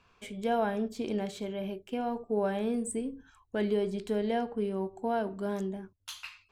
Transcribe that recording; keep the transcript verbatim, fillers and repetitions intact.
Shujaa wa nchi inasherehekewa kuwaenzi waliojitolea kuiokoa Uganda.